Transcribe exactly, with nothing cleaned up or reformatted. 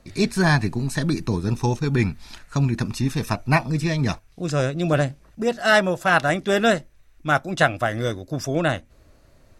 Ít ra thì cũng sẽ bị tổ dân phố phê bình, không thì thậm chí phải phạt nặng ấy chứ anh nhỉ? Ôi trời, nhưng mà này, biết ai mà phạt anh Tuyến ơi, mà cũng chẳng phải người của khu phố này.